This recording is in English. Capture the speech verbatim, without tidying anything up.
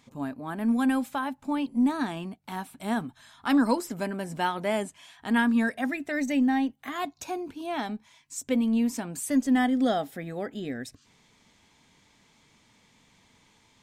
point one and one oh five point nine F M. I'm your host, Venomous Valdez, and I'm here every Thursday night at ten p.m. spinning you some Cincinnati love for your ears.